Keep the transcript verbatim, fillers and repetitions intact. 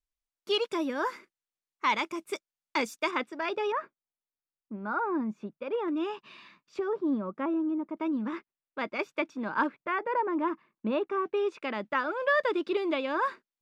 キリカよ。腹活、明日発売だよ。もう知ってるよね。商品お買い上げの方には私たちのアフタードラマがメーカーページからダウンロードできるんだよ。